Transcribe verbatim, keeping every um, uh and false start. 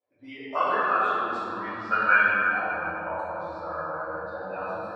The other question is, the reasons I've been, I don't know how close my sisters are, but like ten thousand